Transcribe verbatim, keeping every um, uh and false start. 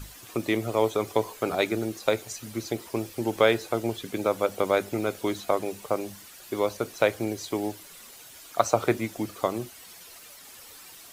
von dem heraus einfach meinen eigenen Zeichenstil ein bisschen gefunden, wobei ich sagen muss, ich bin da bei weitem nicht, wo ich sagen kann, ich weiß nicht, Zeichnen ist so eine Sache, die ich gut kann.